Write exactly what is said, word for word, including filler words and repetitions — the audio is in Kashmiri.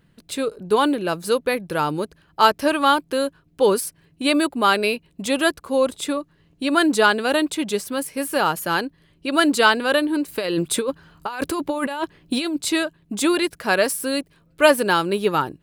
چھُ دۄن لفظَو پٮ۪ٹھٕ درٛامُت آتھرواں تہٕ پوٚس ییٚمیُک معنی جُرأت خور چھُ یِمن جانورن چھُ جسمس حصہٕ آسان یِمن جانورن ہُنٛد فِلم چھُ آرتھوپوڈا یِم چھِ جوٗرِتھ کھرس سۭتۍ پرٛزناونہٕ یِوان۔